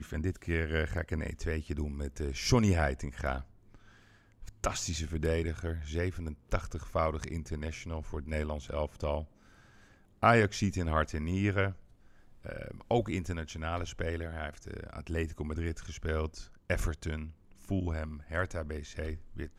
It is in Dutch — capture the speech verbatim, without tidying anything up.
En dit keer uh, ga ik een een tweetje doen met uh, Johnny Heitinga. Fantastische verdediger. zevenentachtigvoudig international voor het Nederlands elftal. Ajaxiet in hart en nieren. Uh, ook internationale speler. Hij heeft uh, Atletico Madrid gespeeld. Everton, Fulham, Hertha B C. Weer